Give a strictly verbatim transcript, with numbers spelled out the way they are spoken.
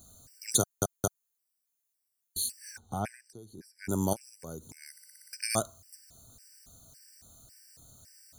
I take it in the mountain bike.